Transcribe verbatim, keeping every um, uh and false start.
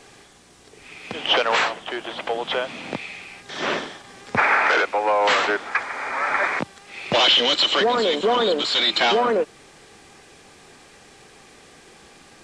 Center one altitude is bullets at. Hit it below, uh, dude. Washington, what's the frequency warning, from warning, the city tower? Warning.